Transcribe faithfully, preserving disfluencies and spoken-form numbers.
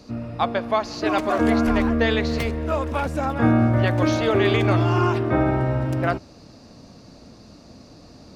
απεφάσισε να προβεί στην εκτέλεση διακοσίων Ελλήνων.